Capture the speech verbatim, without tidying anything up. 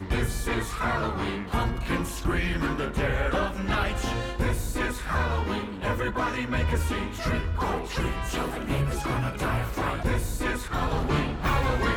This is Halloween, pumpkins scream in the dead of night. This is Halloween, everybody make a scene. Trick or treat, till the neighbor's gonna die of fright. This is Halloween, Halloween.